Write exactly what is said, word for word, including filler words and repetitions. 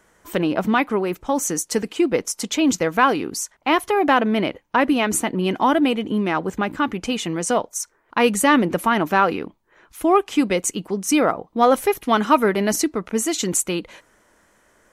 of microwave pulses to the qubits to change their values. After about a minute, I B M sent me an automated email with my computation results. I examined the final value. Four qubits equaled zero, while a fifth one hovered in a superposition state